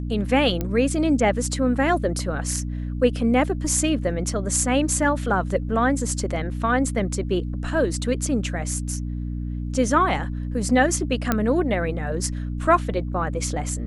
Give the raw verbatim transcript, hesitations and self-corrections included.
In vain, reason endeavors to unveil them to us. We can never perceive them until the same self-love that blinds us to them finds them to be opposed to its interests. Desire, whose nose had become an ordinary nose, profited by this lesson.